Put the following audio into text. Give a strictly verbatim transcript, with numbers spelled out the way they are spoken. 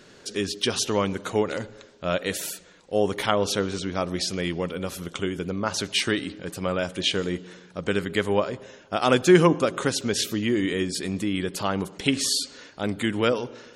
is just around the corner. Uh, if all the carol services we've had recently weren't enough of a clue, then the massive tree to my left is surely a bit of a giveaway. Uh, and I do hope that Christmas for you is indeed a time of peace and goodwill.